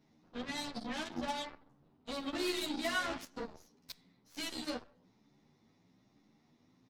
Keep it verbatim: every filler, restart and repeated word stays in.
and as young time in leading youngsters. See, look,